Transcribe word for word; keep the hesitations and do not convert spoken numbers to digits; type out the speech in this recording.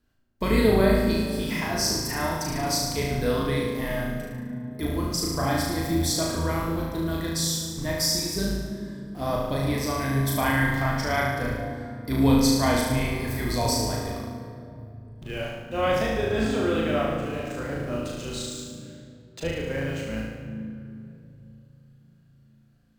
But either way, he, he has some talent, he has some capability, and it wouldn't surprise me if he stuck around with the Nuggets next season. Uh, but he is on an expiring contract, and it wouldn't surprise me if he was also let go. Yeah. No, I think that this is a really good opportunity for him, though, to just take advantage, man.